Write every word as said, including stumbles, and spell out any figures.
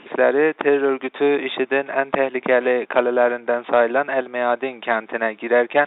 terör örgütü IŞİD'in en tehlikeli kalelerinden sayılan El Meyadin kentine girerken